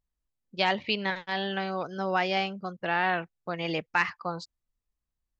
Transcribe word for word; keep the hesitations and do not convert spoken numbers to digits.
ya al final no, no vaya a encontrar, ponele paz con